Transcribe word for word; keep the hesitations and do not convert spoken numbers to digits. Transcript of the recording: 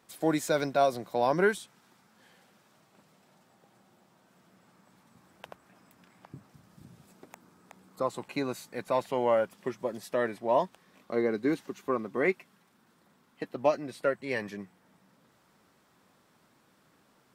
It's forty-seven thousand kilometers. It's also keyless. It's also uh, it's push button start as well. All you got to do is put your foot on the brake, hit the button to start the engine.